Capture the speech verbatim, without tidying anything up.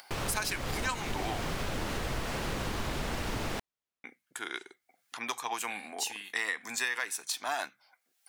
사실 운영도 그 감독하고 좀 뭐 예, 문제가 있었지만